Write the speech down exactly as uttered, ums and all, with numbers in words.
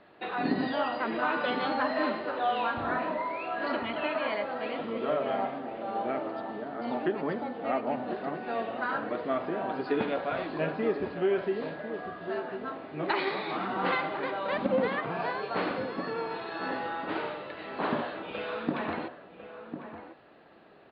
Tampoco tenés bastante right. Je m'installe à la toilette. deux heures, deux heures particulières. Est-ce qu'on filme, oui? Ah bon, d'accord. On va se lancer, on va essayer de refaire. Nancy, est-ce que tu veux essayer? Non.